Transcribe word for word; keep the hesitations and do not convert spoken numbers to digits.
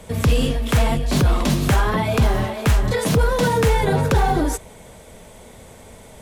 Feet catch on fire. Just move a little closer.